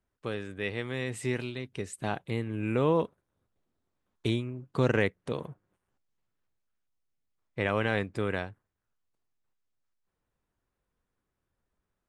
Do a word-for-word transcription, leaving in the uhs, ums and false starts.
Pues déjeme decirle que está en lo incorrecto. Era Buenaventura.